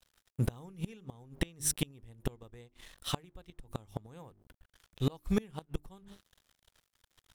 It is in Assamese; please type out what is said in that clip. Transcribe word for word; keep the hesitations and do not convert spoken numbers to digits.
ডাউনহিল মাউণ্টেইন স্কিং ইভেণ্টৰ বাবে শাৰী পাতি থকাৰ সময়ত লক্ষ্মীৰ হাত দুখন